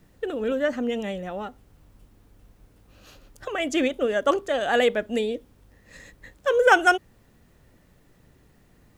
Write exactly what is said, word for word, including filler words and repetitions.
หนูไม่รู้จะทำยังไงแล้วอะทำไมชีวิตหนูจะต้องเจออะไรแบบนี้ซ้ำๆ